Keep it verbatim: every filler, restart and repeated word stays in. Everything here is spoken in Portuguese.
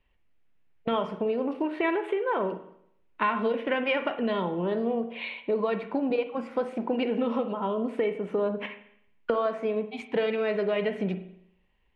Nossa, comigo não funciona assim, não. Arroz pra mim é... ba- Não, eu não... Eu gosto de comer como se fosse comida normal. Eu não sei se eu sou, sou assim, muito estranho, mas eu gosto assim de